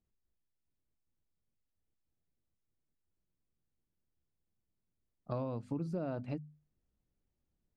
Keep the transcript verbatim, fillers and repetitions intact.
اه فورزا تحس.